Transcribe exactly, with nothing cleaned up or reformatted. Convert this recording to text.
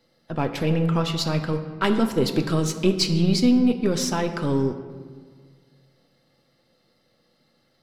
about training across your cycle. I love this because it's using your cycle